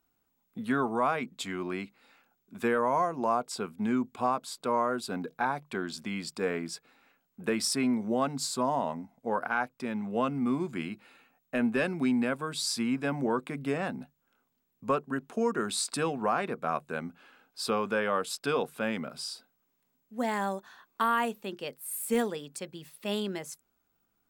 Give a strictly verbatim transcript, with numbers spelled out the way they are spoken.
You're right, Julie. There are lots of new pop stars and actors these days. They sing one song or act in one movie, and then we never see them work again. But reporters still write about them, so they are still famous. Well, I think it's silly to be famous